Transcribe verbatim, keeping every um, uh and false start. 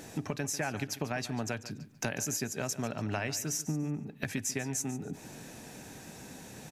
Potenziale? Gibt es Bereiche, wo man sagt, da ist es jetzt erstmal am leichtesten, Effizienzen